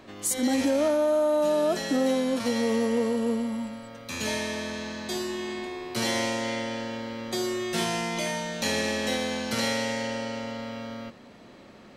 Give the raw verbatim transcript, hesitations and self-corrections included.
さまよう